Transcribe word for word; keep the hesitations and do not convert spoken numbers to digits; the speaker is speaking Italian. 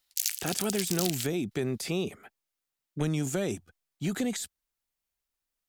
That's why there's no vape in Team. When you vape, you can exp-